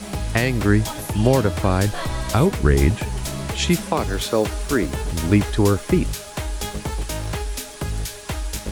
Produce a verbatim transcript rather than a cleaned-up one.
Angry, mortified, outraged, she fought herself free and leaped to her feet.